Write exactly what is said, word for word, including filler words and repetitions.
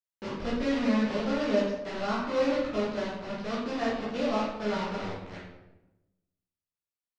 Put your hand over the lips and lock away the cobra until he has to give up the lava.